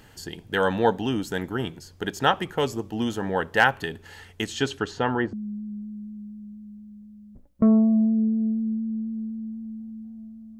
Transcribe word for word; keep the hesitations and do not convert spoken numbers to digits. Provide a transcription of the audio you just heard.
See, there are more blues than greens, but it's not because the blues are more adapted. It's just for some reason.